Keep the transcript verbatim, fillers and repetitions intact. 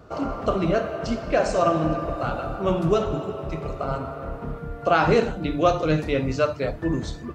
Terlihat jika seorang menteri pertahanan membuat buku putih pertahanan. Terakhir dibuat oleh Fianisa Triakudu sebelum